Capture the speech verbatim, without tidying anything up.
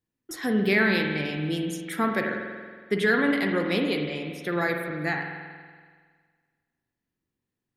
Its Hungarian name means trumpeter; the German and Romanian names derive from that.